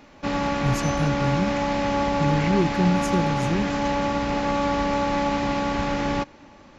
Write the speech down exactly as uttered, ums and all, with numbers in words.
Dans certains pays, le jeu est commercialisé